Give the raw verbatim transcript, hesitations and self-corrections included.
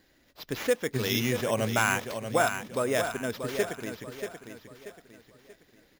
Specifically, you use it on a Mac. On a well, Mac. well, yes, well, but no, specifically, well, yeah, specifically, specifically, specifically.